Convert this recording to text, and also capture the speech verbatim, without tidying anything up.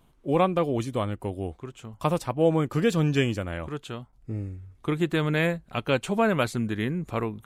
오란다고 오지도 않을 거고. 그렇죠. 가서 잡아오면 그게 전쟁이잖아요. 그렇죠. 음. 그렇기 때문에 아까 초반에 말씀드린 바로